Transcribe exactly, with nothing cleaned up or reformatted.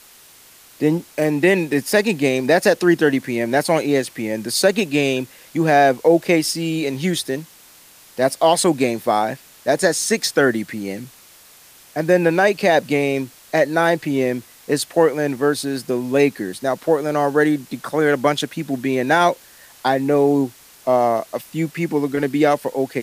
Then and then the second game, that's at three thirty p m That's on E S P N. The second game, you have O K C and Houston. That's also game five. That's at six thirty p m And then the nightcap game at nine p m is Portland versus the Lakers. Now, Portland already declared a bunch of people being out. I know uh, a few people are going to be out for O K